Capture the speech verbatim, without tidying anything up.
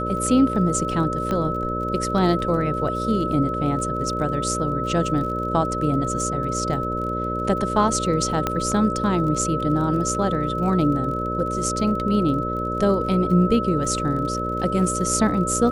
It seemed from his account to Philip, explanatory of what he, in advance of his brother's slower judgment, thought to be a necessary step, that the Fosters had for some time received anonymous letters warning them, with distinct meaning, though in ambiguous terms, against a certain silk